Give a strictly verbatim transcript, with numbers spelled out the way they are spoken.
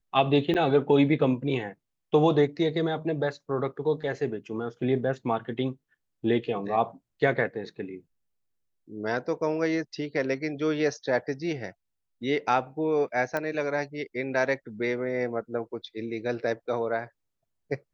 आप देखिए ना, अगर कोई भी कंपनी है तो वो देखती है कि मैं अपने बेस्ट प्रोडक्ट को कैसे बेचूं, मैं उसके लिए बेस्ट मार्केटिंग लेके आऊंगा। आप क्या कहते हैं इसके लिए? मैं तो कहूंगा ये ठीक है, लेकिन जो ये स्ट्रैटेजी है, ये आपको ऐसा नहीं लग रहा है कि इनडायरेक्ट वे में मतलब कुछ इलीगल टाइप का हो रहा है?